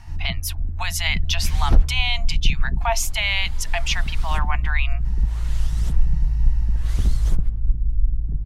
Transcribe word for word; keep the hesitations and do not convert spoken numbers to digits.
pins. Was it just lumped in? Did you request it? I'm sure people are wondering